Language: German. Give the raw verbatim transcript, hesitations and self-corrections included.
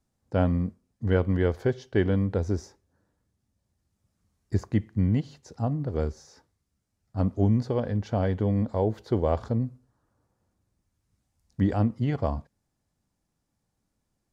dann werden wir feststellen, dass es, es gibt nichts anderes an unserer Entscheidung aufzuwachen, wie an ihrer.